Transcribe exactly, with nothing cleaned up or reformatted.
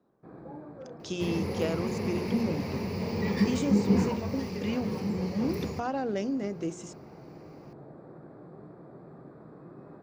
que que era o espírito mudo. E Jesus ele cumpriu muito para além, né, desses